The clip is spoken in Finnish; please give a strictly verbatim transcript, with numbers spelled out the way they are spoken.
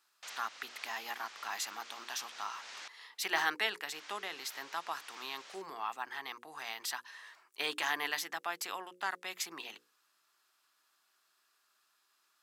pitkää ja ratkaisematonta sotaa, sillä hän pelkäsi todellisten tapahtumien kumoavan hänen puheensa, eikä hänellä sitä paitsi ollut tarpeeksi mieli.